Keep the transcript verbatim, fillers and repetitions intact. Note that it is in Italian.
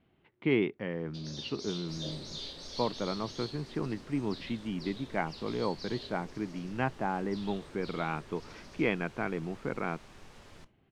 che ehm, so- ehm, porta alla nostra attenzione il primo C D dedicato alle opere sacre di Natale Monferrato. Chi è Natale Monferrato?